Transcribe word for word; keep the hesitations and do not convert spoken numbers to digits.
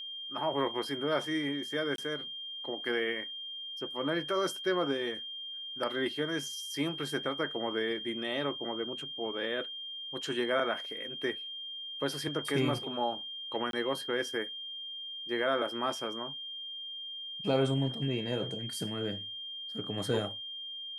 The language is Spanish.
No, pero pues sin duda sí, sí ha de ser como que de suponer y todo este tema de las religiones siempre se trata como de dinero, como de mucho poder, mucho llegar a la gente. Por eso siento que es más Sí, como, como el negocio ese, llegar a las masas, ¿no? claro, es un montón de dinero también que se mueve, o sea, como sea.